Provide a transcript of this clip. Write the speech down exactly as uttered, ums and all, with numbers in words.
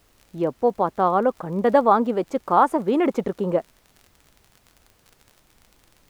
எப்போ பார்த்தாலும் கண்டத வாங்கி வச்சு காசை வீணடிச்சிட்டு இருக்கீங்க.